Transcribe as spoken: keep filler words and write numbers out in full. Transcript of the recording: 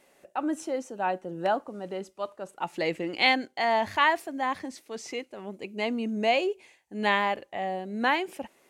Ambitieuze ruiter, welkom bij deze podcastaflevering. En uh, ga er vandaag eens voor zitten, want ik neem je mee naar uh, mijn verhaal